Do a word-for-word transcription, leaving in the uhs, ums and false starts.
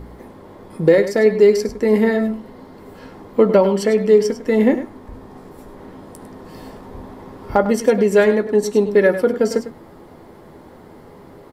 Back side देख सकते हैं और डाउन साइड देख सकते हैं। आप इसका डिज़ाइन अपनी स्क्रीन पे रेफर कर सकते हैं।